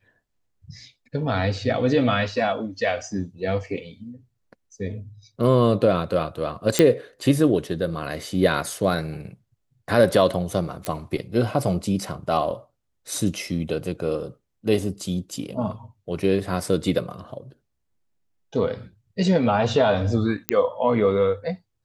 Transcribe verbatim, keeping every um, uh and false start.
跟马来西亚，我记得马来西亚物价是比较便宜的，所以嗯，对啊，对啊，对啊，而且其实我觉得马来西亚算它的交通算蛮方便，就是它从机场到市区的这个类似机捷嘛，哦，我觉得它设计的蛮好的。对，而且马来西亚人是不是有哦？有的，哎，